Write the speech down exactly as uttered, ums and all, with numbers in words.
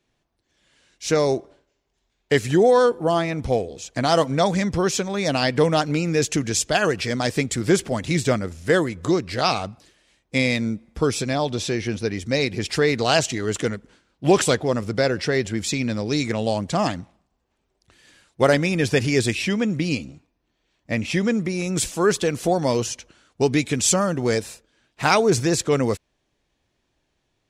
So if you're Ryan Poles, and I don't know him personally, and I do not mean this to disparage him, I think to this point he's done a very good job in personnel decisions that he's made. His trade last year is going to looks like one of the better trades we've seen in the league in a long time. What I mean is that he is a human being, and human beings first and foremost will be concerned with how is this going to affect.